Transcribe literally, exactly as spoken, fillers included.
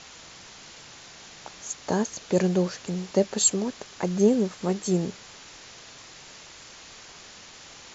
Стас Пердушкин, Депеш Мод один в один.